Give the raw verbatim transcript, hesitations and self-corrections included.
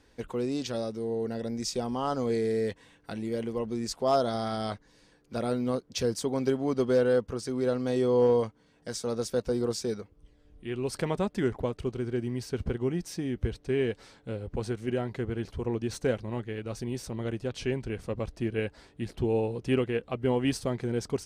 Mercoledì ci ha dato una grandissima mano e a livello proprio di squadra darà il, no, cioè il suo contributo per proseguire al meglio verso la trasferta di Grosseto. E lo schema tattico, il quattro tre tre di mister Pergolizzi, per te eh, può servire anche per il tuo ruolo di esterno, no? Che da sinistra magari ti accentri e fai partire il tuo tiro, che abbiamo visto anche nelle scorse